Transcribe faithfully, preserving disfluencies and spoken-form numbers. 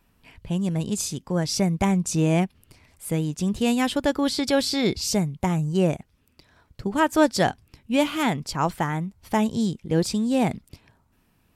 陪你们一起过圣诞节。所以今天要说的故事就是圣诞夜。图画作者约翰·乔凡，翻译刘清燕，